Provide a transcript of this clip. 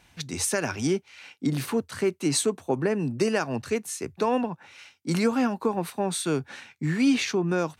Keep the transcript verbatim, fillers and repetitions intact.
des salariés, il faut traiter ce problème dès la rentrée de septembre. Il y aurait encore en France huit chômeurs